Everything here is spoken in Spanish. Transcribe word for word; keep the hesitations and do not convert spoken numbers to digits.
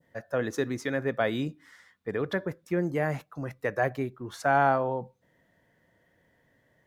establecer visiones de país, pero otra cuestión ya es como este ataque cruzado